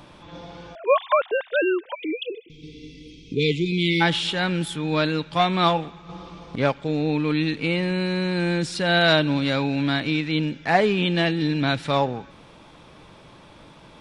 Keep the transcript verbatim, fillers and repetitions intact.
وجمع الشمس والقمر يقول الإنسان يومئذ أين المفر